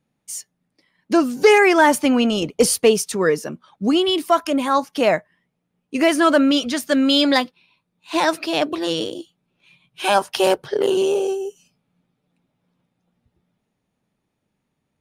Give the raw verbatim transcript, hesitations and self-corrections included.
The very last thing we need is space tourism. We need fucking healthcare. You guys know the meme, just the meme like, healthcare, please. Healthcare, please.